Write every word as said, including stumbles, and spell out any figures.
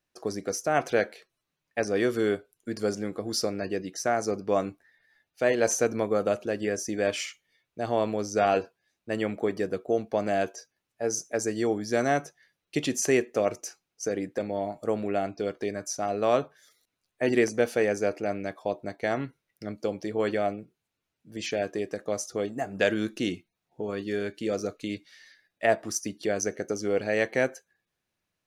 A Star Trek, ez a jövő, üdvözlünk a huszonnegyedik században, fejleszted magadat, legyél szíves, ne halmozzál, ne nyomkodjad a kompanelt, ez, ez egy jó üzenet. Kicsit széttart szerintem a Romulán történetszállal. Egyrészt befejezetlennek hat nekem, nem tudom ti hogyan viseltétek azt, hogy nem derül ki, hogy ki az, aki elpusztítja ezeket az őrhelyeket.